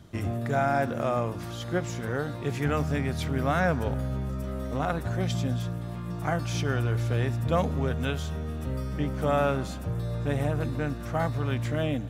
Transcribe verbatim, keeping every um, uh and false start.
The God of Scripture if you don't think it's reliable. A lot of Christians aren't sure of their faith, don't witness, because they haven't been properly trained.